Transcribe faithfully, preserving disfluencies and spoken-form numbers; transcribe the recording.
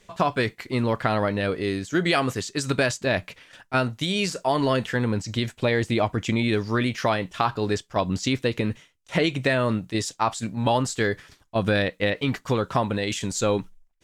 topic in Lorcana right now is Ruby Amethyst is the best deck, and these online tournaments give players the opportunity to really try and tackle this problem, see if they can take down this absolute monster of a, a ink color combination. So